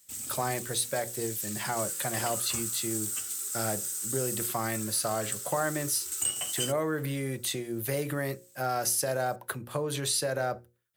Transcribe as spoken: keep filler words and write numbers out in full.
client perspective and how it kind of helps you to uh, really define massage requirements, to an overview, to vagrant uh, setup, composer setup,